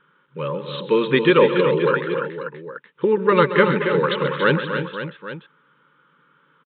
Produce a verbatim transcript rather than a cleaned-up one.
Well, suppose they did all go to work. Who would run our government for us, my friend?